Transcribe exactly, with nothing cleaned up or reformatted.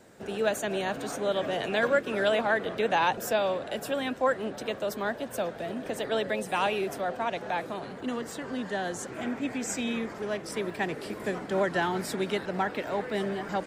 The U S M E F just a little bit, and they're working really hard to do that. So it's really important to get those markets open because it really brings value to our product back home. You know, it certainly does. And P P C, we like to say we kind of kick the door down so we get the market open, help